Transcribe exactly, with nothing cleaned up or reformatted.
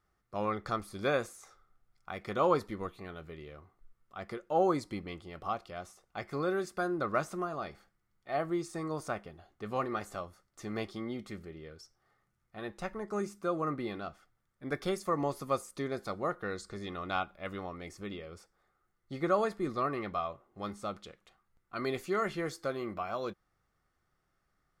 But when it comes to this, I could always be working on a video. I could always be making a podcast. I could literally spend the rest of my life, every single second, devoting myself to making YouTube videos. And it technically still wouldn't be enough. In the case for most of us students and workers, because you know, not everyone makes videos, you could always be learning about one subject. I mean, if you're here studying biology,